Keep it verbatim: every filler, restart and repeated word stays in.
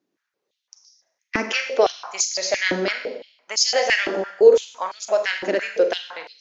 Aquest pot, discrecionalment, deixar de fer un concurs o no es votar el crèdit total previst.